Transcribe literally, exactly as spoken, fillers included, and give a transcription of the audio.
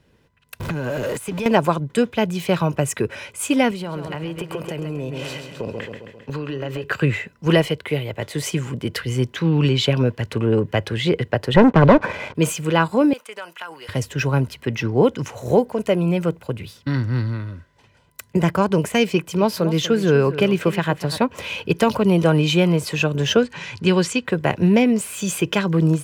Heu, c'est bien d'avoir deux plats différents parce que si la viande avait été contaminée, donc vous l'avez crue, vous la faites cuire, il y a pas de souci, vous détruisez tous les germes patholo pathogé pathogènes, pardon. Mais si vous la remettez dans le plat où il reste toujours un petit peu de jus ou autre, vous recontaminez votre produit. Mmh, mmh, mmh. D'accord, donc ça, effectivement, ce sont des choses euh, auxquelles il faut faire attention. Et tant qu'on est dans l'hygiène et ce genre de choses, dire aussi que bah, même si c'est carbonisé,